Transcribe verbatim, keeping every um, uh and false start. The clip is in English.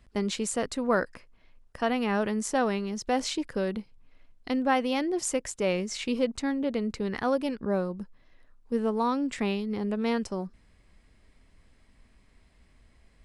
Then she set to work, cutting out and sewing as best she could, and by the end of six days she had turned it into an elegant robe, with a long train and a mantle.